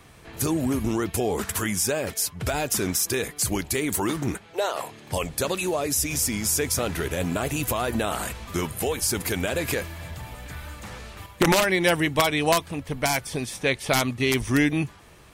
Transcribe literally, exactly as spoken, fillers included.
The Rudin Report presents Bats and Sticks with Dave Rudin. Now on W I C C six hundred ninety-five point nine, the voice of Connecticut. Good morning, everybody. Welcome to Bats and Sticks. I'm Dave Rudin.